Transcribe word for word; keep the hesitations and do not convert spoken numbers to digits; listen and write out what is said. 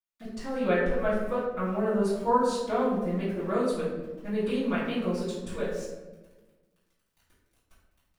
I tell you, I put my foot on one of those horrid stones they make the roads with, and it gave my ankle such a twist.